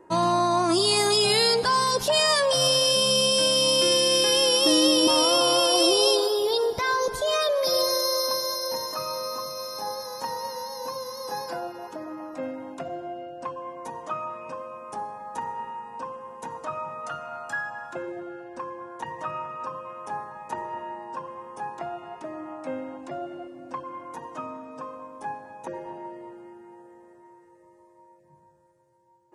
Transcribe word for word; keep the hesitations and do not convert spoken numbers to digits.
红颜云到天明，红颜云到天